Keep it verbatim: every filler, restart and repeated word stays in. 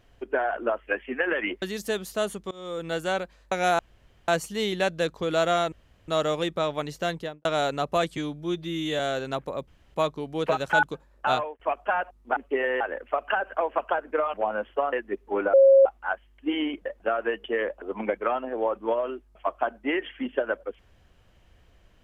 ته لاسرسي نه لري. وزیر صاحب ستاسو په نظر هغه اصلي علت د کولرا ناروغي په افغانستان کې همدغه ناپاکي اوبه دي یا د ناپاکو اوبو ته د خلکو او فقط فقط او فقط ګران افغانستان د کولرا اصلي دا ده چې زموږ ګران هیوادوال فقط دېرش فیصده